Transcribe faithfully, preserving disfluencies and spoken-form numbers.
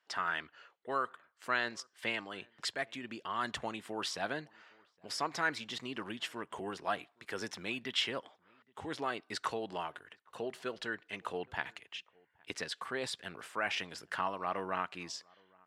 time. Work, friends, family expect you to be on twenty-four seven. Well, sometimes you just need to reach for a Coors Light because it's made to chill. Coors Light is cold lagered, cold filtered, and cold packaged. It's as crisp and refreshing as the Colorado Rockies,